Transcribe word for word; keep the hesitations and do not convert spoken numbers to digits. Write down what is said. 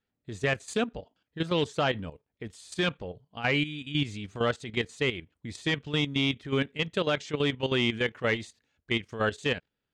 It's that simple. Here's a little side note. It's simple, that is easy, for us to get saved. We simply need to intellectually believe that Christ paid for our sin.